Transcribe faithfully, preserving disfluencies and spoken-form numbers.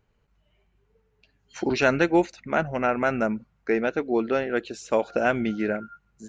فروشنده گفت: من هنرمندم، قیمت گلدانی را که ساخته ام می گیرم.